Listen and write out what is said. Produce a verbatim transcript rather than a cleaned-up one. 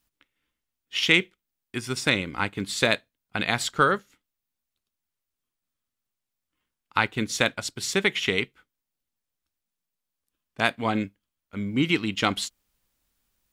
Shape is the same. I can set an S-curve. I can set a specific shape. That one immediately jumps